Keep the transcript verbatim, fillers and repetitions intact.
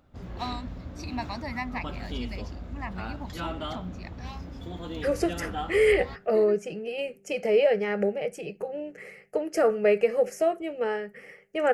Ờ, chị mà có thời gian rảnh ở trên đấy chị cũng làm mấy cái hộp sốt chồng chị ạ. Hộp sốt chồng. Ừ, chị nghĩ chị thấy ở nhà bố mẹ chị cũng cũng trồng mấy cái hộp xốp nhưng mà nhưng mà